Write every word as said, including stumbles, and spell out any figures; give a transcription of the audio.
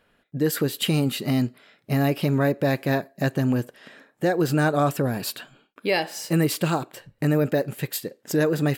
this was changed, and, and I came right back at, at them with, that was not authorized. Yes. And they stopped, and they went back and fixed it. So that was my